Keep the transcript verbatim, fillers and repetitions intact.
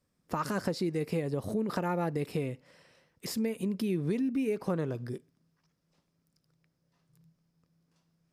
फाका खशी देखे, जो खून खराबा देखे, इसमें इनकी विल भी एक होने लग गई।